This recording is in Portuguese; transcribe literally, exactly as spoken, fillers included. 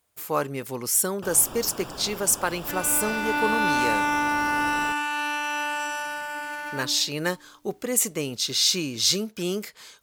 conforme a evolução das perspectivas para inflação e economia. Na China, o presidente Xi Jinping